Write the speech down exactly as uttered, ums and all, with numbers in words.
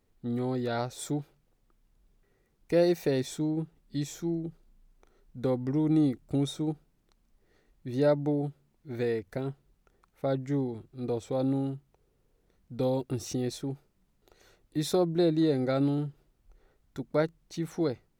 nyo yasu keifersu isu dobluni kunsu viabo vekan fajo ndosowanu do nsiesu iso blelie nganu tukpa chifue